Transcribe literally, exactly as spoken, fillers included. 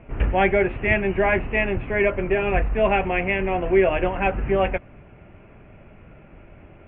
When I go to stand and drive, standing straight up and down, I still have my hand on the wheel. I don't have to feel like I'm